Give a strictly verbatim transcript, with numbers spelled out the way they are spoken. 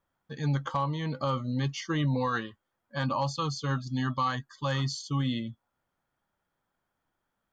in the commune of Mitry Mory, and also serves nearby Claye-Souilly.